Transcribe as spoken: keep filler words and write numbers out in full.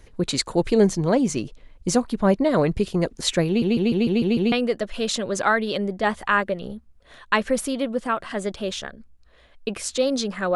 which is corpulent and lazy, is occupied now in picking up the stray leaves. Saying that the patient was already in the death agony, I proceeded without hesitation, exchanging, however,